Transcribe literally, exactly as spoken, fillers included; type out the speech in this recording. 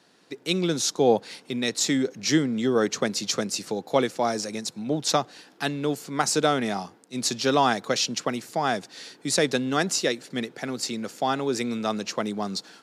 The England score in their two June Euro twenty twenty-four qualifiers against Malta and North Macedonia. Into July, question twenty-five. Who saved a ninety-eighth minute penalty in the final as England under twenty-ones